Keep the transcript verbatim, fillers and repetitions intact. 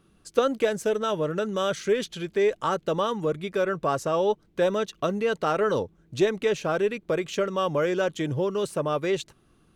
સ્તન કેન્સરના વર્ણનમાં શ્રેષ્ઠ રીતે આ તમામ વર્ગીકરણ પાસાઓ તેમજ અન્ય તારણો જેમ કે શારીરિક પરીક્ષણમાં મળેલા ચિહ્નોનો સમાવેશ